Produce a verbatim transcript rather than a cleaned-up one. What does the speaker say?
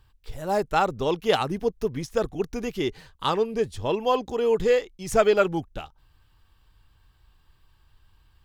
খেলায় তার দলকে আধিপত্য বিস্তার করতে দেখে আনন্দে ঝলমল করে ওঠে ইসাবেলার মুখটা।